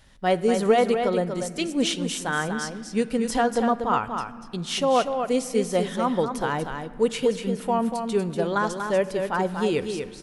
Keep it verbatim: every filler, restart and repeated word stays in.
By these radical and distinguishing signs, you can tell them apart. In short, this is a humble type which has been formed during the last thirty-five years.